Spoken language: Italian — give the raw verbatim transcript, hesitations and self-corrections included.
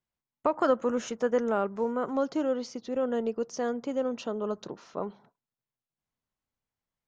Poco dopo l'uscita dell'album, molti lo restituirono ai negozianti denunciando la truffa.